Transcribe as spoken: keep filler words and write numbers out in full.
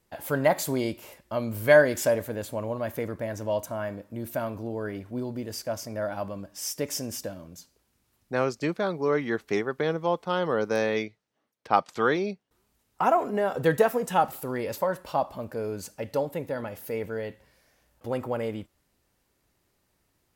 For next week, I'm very excited for this one. One of my favorite bands of all time, New Found Glory. We will be discussing their album, Sticks and Stones. Now, is New Found Glory your favorite band of all time, or are they top three? I don't know. They're definitely top three. As far as pop punk goes, I don't think they're my favorite. Blink one eighty.